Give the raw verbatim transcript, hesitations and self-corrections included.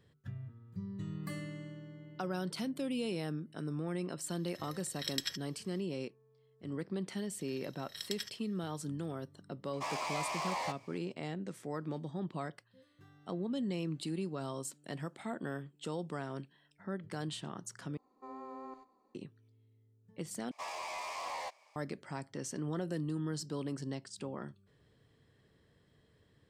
Around ten thirty a.m. on the morning of Sunday, August second, nineteen ninety-eight, in Rickman, Tennessee, about fifteen miles north of both the Colescott property and the Ford Mobile Home Park, a woman named Judy Wells and her partner, Joel Brown, heard gunshots coming. It sounded like target practice in one of the numerous buildings next door.